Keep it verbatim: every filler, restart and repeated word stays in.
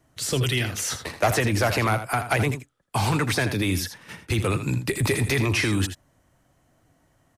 somebody, somebody else. else. That's it, exactly, Matt. I, I think one hundred percent of these people d- d- didn't choose